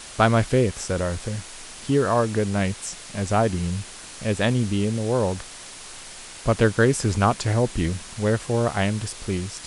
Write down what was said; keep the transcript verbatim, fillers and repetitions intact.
By my faith, said Arthur, here are good knights, as I deem, as any be in the world. But their grace is not to help you, wherefore I am displeased.